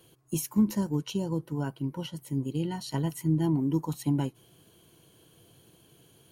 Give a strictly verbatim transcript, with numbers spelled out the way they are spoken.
Hizkuntza gutxiagotuak inposatzen direla salatzen da munduko zenbait tokitan.